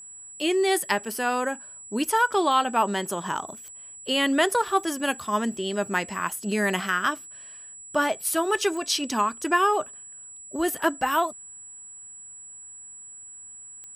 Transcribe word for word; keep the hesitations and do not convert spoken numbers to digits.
In this episode, we talk a lot about mental health. And mental health has been a common theme of my past year and a half. But so much of what she talked about was about